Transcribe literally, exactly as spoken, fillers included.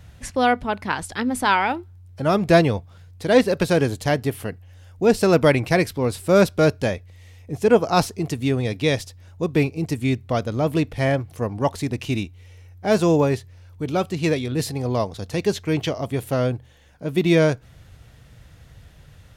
Explorer podcast. I'm Asara. And I'm Daniel. Today's episode is a tad different. We're celebrating Cat Explorer's first birthday. Instead of us interviewing a guest, we're being interviewed by the lovely Pam from Roxy the Kitty. As always, we'd love to hear that you're listening along, so take a screenshot of your phone, a video,